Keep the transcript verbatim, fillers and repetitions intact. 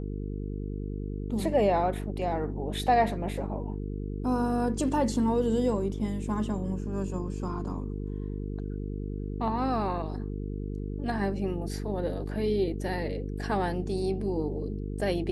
这个也要出第二部，是大概什么时候？呃，记不太清了，我只是有一天刷小红书的时候刷到了。哦，那还挺不错的，可以在看完第一部再一遍。